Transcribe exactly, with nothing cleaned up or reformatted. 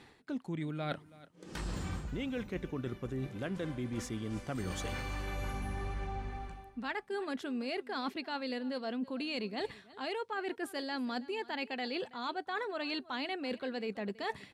கூறியுள்ளார். நீங்கள் கேட்டுக்கொண்டிருப்பது லண்டன் பிபிசியின் தமிழோசை. வடக்கு மற்றும் மேற்கு ஆப்பிரிக்காவிலிருந்து வரும் குடியேறிகள் ஐரோப்பாவிற்கு செல்ல மத்திய தரைக்கடலில் ஆபத்தான முறையில் பயணம் மேற்கொள்வதை தடுக்க